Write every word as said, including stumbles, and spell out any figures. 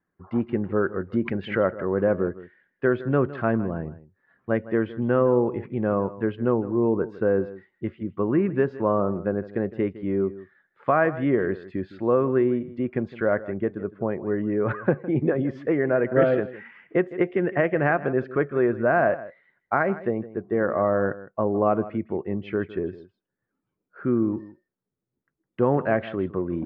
deconvert or deconstruct or whatever, there's no timeline. Like there's no, if you know, there's no rule that says if you believe this long, then it's going to take you five years to slowly deconstruct and get to the point where you, you know, you say you're not a Christian. Right. It it can it can happen as quickly as that. I think that there are a lot of people in churches who don't actually believe